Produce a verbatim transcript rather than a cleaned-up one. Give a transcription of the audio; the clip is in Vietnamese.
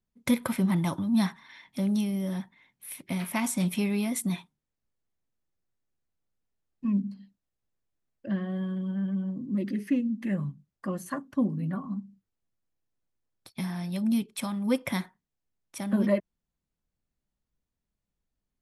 Thích coi phim hành động đúng nhỉ? Giống như ờ, F- Fast and Furious này. Ừ. Ờ, mấy cái phim kiểu có sát thủ này nọ. Ờ, giống như John Wick hả? John Ở Wick. đây